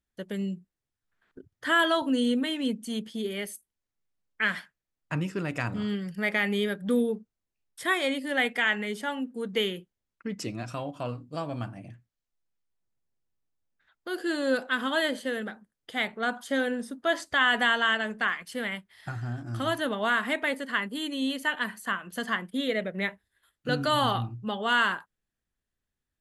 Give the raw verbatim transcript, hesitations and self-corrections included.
จะเป็นถ้าโลกนี้ไม่มี จี พี เอส อ่ะอันนี้คือรายการเหรออืมรายการนี้แบบดูใช่อันนี้คือรายการในช่อง Good Day คือเจ๋งอะเขาเขาเล่าประมาณไหนอะก็คืออ่ะเขาก็จะเชิญแบบแขกรับเชิญซูเปอร์สตาร์ดาราต่างๆใช่ไหมอ่าฮะอ่าเขาก็จะบอกว่าให้ไปสถานที่นี้สักอ่ะสามสถานที่อะไรแบบเนี้ยอืมแล้วก็อืมอืมบอกว่า